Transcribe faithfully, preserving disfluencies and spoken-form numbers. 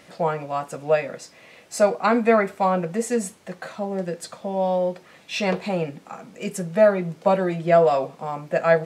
applying lots of layers. So I'm very fond of, this is the color that's called Champagne. Uh, it's a very buttery yellow um, that I